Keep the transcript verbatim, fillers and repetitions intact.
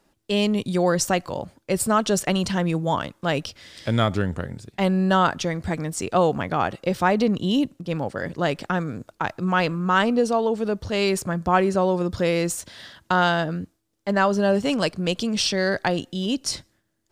in your cycle. It's not just anytime you want, like, and not during pregnancy and not during pregnancy. Oh my God. If I didn't eat, game over. Like I'm, I, my mind is all over the place. My body's all over the place. Um, and that was another thing, like making sure I eat